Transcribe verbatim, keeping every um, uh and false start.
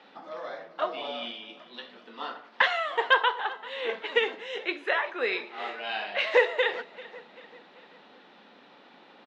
All right. Oh. The lick of the month. Exactly. All right.